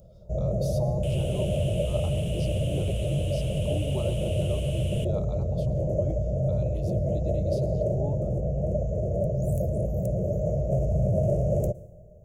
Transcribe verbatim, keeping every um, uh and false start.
heu, sans dialogue, heu, avec les élus, avec les délégués syndicaux ou avec le dialogue réduit à à la portion congrue, heu, les élus, les délégués syndicaux